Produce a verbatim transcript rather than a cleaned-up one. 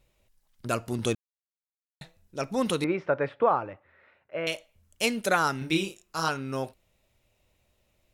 dal punto di, dal punto di vista testuale, e entrambi hanno